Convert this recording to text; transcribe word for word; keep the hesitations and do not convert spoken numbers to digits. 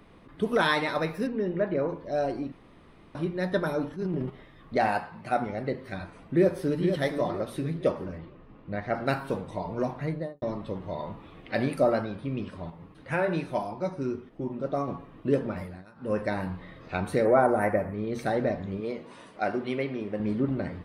ทุกรายเนี่ยเอาไปครึ่งหนึ่งแล้วเดี๋ยวเอ่ออีกอาทิตย์นั้นจะมาเอาอีกครึ่งหนึ่งอย่าทำอย่างนั้นเด็ดขาดเลือกซื้อที่ใช้ก่อนแล้วซื้อให้จบเลยนะครับนัดส่งของล็อกให้แน่นอนส่งของอันนี้กรณีที่มีของถ้าไม่มีของก็คือคุณก็ต้องเลือกใหม่แล้วโดยการถามเซลล์ว่าลายแบบนี้ไซส์แบบนี้รุ่นนี้ไม่มีมันมีรุ่นไหน